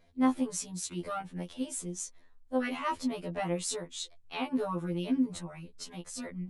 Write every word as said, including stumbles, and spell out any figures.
Nothing seems to be gone from the cases, though I'd have to make a better search and go over the inventory to make certain.